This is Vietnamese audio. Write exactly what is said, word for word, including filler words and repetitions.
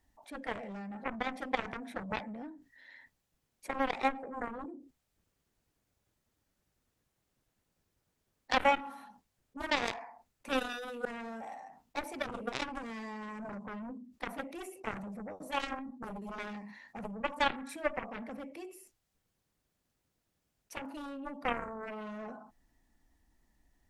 Chưa kể là nó còn đang trên đà tăng trưởng mạnh nữa. Cho nên là em cũng muốn à vâng, như này thì uh, em xin đề nghị với em là mở quán cà phê Kids ở thành phố Bắc Giang, bởi vì là ở thành phố Bắc Giang chưa có quán cà phê Kids, trong khi nhu cầu uh,